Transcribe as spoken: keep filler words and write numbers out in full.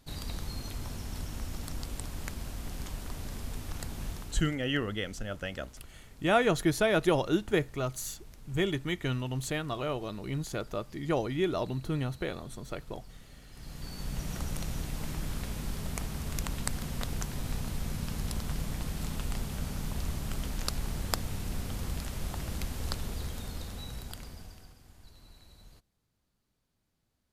tunga Eurogamesen helt enkelt. Ja, jag skulle säga att jag har utvecklats väldigt mycket under de senare åren och insett att jag gillar de tunga spelen som sagt var.